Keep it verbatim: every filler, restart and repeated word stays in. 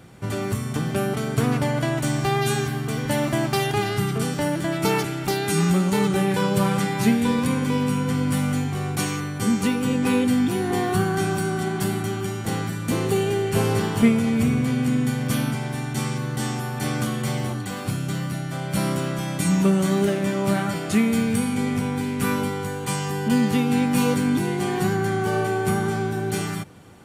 Melewati dinginnya